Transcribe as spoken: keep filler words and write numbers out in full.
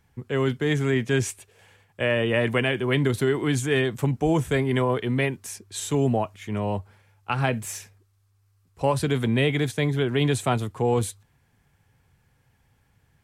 It was basically just uh, yeah, it went out the window. So it was uh, from both things, you know, it meant so much. You know, I had positive and negative things, but Rangers fans, of course,